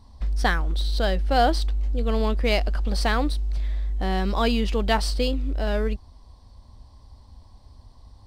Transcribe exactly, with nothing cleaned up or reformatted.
sounds. So first, you're going to want to create a couple of sounds. Um, I used Audacity. Uh, really